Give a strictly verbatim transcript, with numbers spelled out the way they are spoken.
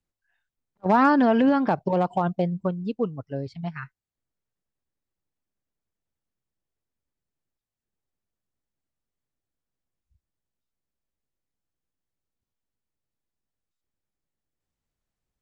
แต่ว่าเนื้อเรื่องกับตัวละครเป็นคนญี่ปุ่นหมดเลยใช่ไหมคะ